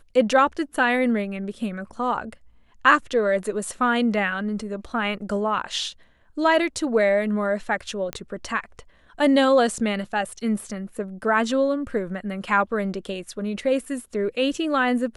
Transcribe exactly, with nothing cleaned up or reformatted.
It dropped its iron ring and became a clog. Afterwards it was fined down into the pliant galosh, lighter to wear and more effectual to protect, a no less manifest instance of gradual improvement than Cowper indicates when he traces through eighteen lines of